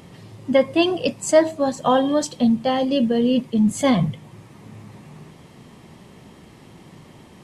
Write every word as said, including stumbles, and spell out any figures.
The thing itself was almost entirely buried in sand.